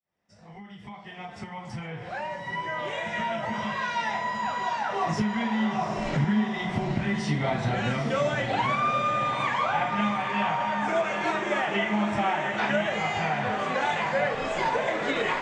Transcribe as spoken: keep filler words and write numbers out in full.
I've already fucking had Toronto. It's a really, really cool place you guys have, though. No idea. I have no idea. No idea. Need more time.